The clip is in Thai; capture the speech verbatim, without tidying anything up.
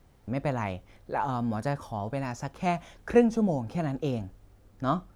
ไม่เป็นไรแล้วหมอจะขอเวลาสักแค่ครึ่งชั่วโมงแค่นั้นเองเนาะ